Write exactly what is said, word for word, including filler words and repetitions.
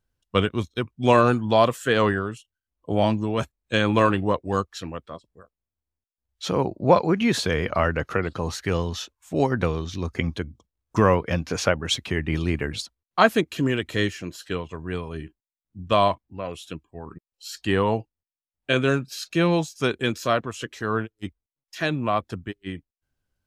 but it was, it learned a lot of failures along the way and learning what works and what doesn't work. So what would you say are the critical skills for those looking to grow into cybersecurity leaders? I think communication skills are really the most important skill. And they're skills that in cybersecurity tend not to be